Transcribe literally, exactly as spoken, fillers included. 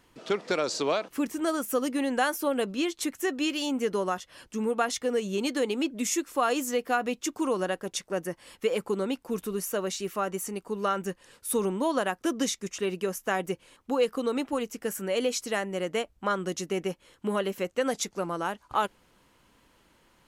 Türk lirası var. Fırtınalı salı gününden sonra bir çıktı bir indi dolar. Cumhurbaşkanı yeni dönemi düşük faiz rekabetçi kur olarak açıkladı ve ekonomik kurtuluş savaşı ifadesini kullandı. Sorumlu olarak da dış güçleri gösterdi. Bu ekonomi politikasını eleştirenlere de mandacı dedi. Muhalefetten açıklamalar arttı.